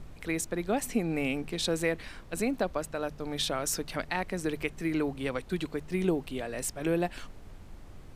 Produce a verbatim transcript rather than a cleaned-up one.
rész pedig azt hinnénk, és azért az én tapasztalatom is az, hogyha elkezdődik egy trilógia, vagy tudjuk, hogy trilógia lesz belőle,